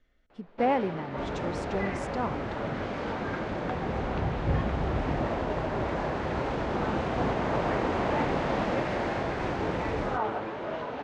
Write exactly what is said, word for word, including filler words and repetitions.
He barely managed to restrain a start.